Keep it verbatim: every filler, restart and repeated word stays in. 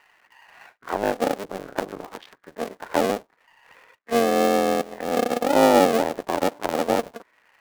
على ذلك من قبل وأشرف في ذلك خير. يعني تعرفنا على بعض